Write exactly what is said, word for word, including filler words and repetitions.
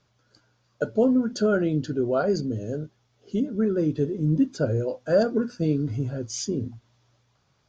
Upon returning to the wise men, he related in detail everything he had seen.